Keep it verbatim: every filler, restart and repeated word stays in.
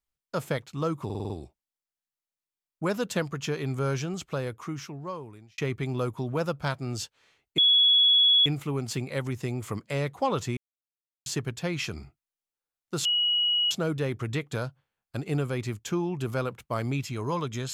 affect local. Weather temperature inversions play a crucial role in shaping local weather patterns, influencing everything from air quality to precipitation. The Snow Day Predictor, an innovative tool developed by meteorologists,